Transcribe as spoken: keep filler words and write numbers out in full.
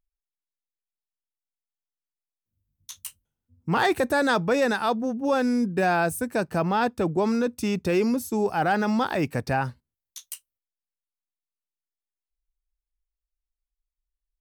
Ma'aikata na bayyana abubuwan da suka kamata gwamnati ta yi musu a Ranar Ma'aikata.